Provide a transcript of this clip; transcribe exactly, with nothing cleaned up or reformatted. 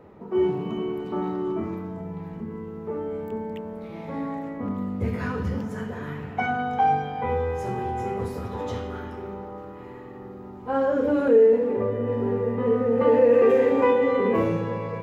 Ikaw dyan sa daan, sa may gusto ko dyan. I'll do it.